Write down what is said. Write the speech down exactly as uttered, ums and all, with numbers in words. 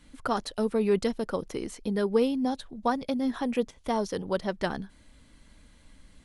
You've got over your difficulties in a way not one in a hundred thousand would have done.